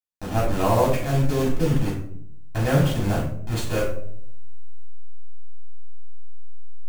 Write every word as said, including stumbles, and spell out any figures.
and had large handbills printed announcing that Mister